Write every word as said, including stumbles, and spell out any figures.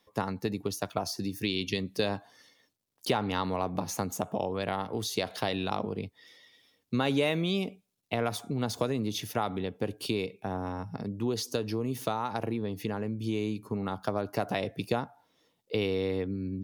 importante di questa classe di free agent, chiamiamola abbastanza povera, ossia Kyle Lowry. Miami è la, una squadra indecifrabile perché uh, due stagioni fa arriva in finale N B A con una cavalcata epica e um,